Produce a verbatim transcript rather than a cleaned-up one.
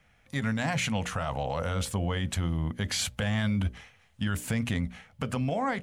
international travel as the way to expand your thinking. But the more I